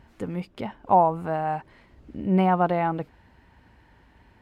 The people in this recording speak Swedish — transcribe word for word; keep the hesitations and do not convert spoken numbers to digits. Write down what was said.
mycket av eh, nedvärderande